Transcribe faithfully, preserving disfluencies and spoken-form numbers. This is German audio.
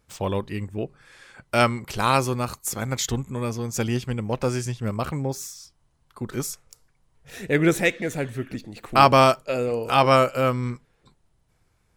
Fallout irgendwo. Ähm, klar, so nach zweihundert Stunden oder so installiere ich mir eine Mod, dass ich es nicht mehr machen muss. Gut ist. Ja gut, das Hacken ist halt wirklich nicht cool. Aber, also. aber ähm,